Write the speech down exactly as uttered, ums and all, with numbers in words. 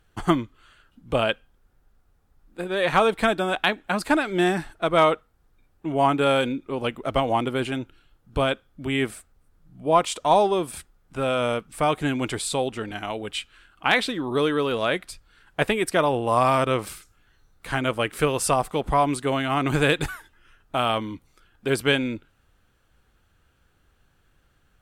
Um, but they, how they've kind of done that, I, I was kind of meh about Wanda and like about WandaVision, but we've watched all of the Falcon and Winter Soldier now, which I actually really, really liked. I think it's got a lot of kind of like philosophical problems going on with it. um, there's been